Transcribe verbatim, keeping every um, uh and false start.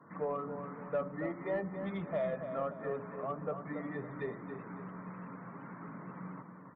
called The Weekend We Had Noticed on the Previous Day.